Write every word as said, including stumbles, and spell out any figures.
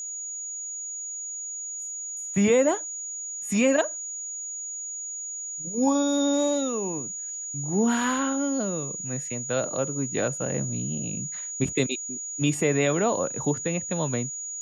¿Sí era? ¿Sí era? ¡Wow! ¡Wow! Me siento orgulloso de mí. Viste, mi, mi cerebro justo en este momento